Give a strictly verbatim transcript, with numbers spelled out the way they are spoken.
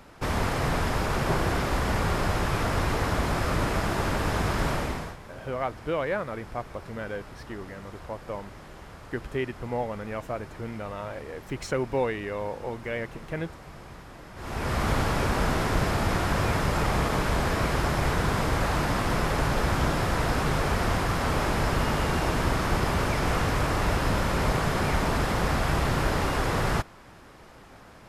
Hur allt började när din pappa tog med dig ut i skogen och du pratade om gå upp tidigt på morgonen, göra färdigt hundarna, fixa O'boy och, och grejer. Kan du inte...